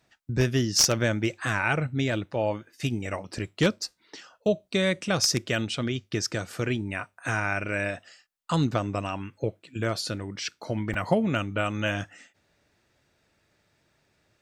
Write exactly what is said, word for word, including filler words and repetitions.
bevisa vem vi är med hjälp av fingeravtrycket. Och eh, klassikern som vi icke ska förringa är eh, användarnamn och lösenordskombinationen. Den eh,